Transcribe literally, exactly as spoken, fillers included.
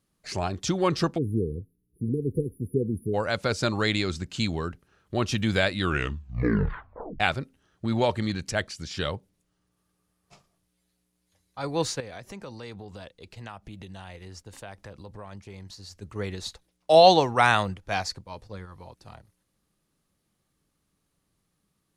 line, two one zero zero zero. If you've never texted the show before, F S N radio is the keyword. Once you do that, you're in. Haven't. We welcome you to text the show. I will say, I think a label that it cannot be denied is the fact that LeBron James is the greatest all-around basketball player of all time.